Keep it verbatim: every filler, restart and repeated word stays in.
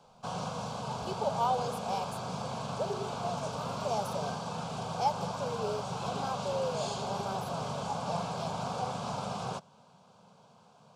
People always ask me, what do you record your podcast at? At the crib, in my bed, on my phone, on Anchor.